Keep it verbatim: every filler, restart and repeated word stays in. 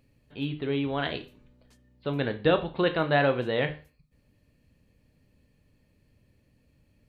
E three one eight. So I'm going to double click on that over there.